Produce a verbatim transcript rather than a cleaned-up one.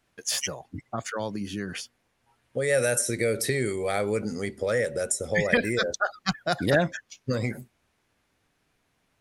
It's still after all these years. Well, yeah, that's the go-to. Why wouldn't we play it? That's the whole idea. Yeah. Like,